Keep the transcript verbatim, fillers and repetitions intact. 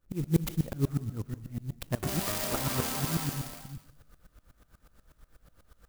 We have mentioned over and over again that we are